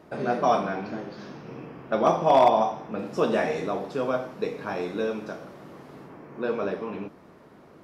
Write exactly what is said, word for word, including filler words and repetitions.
ณตอนนั้นใช่แต่ว่าพอเหมือนส่วนใหญ่เราเชื่อว่าเด็กไทยเริ่มจากเริ่มอะไรพวกนี้